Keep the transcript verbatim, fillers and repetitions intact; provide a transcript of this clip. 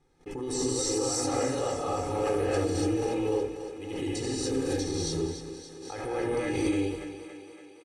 ఇప్పుడు జీవితంలో వినిపించే అటువంటి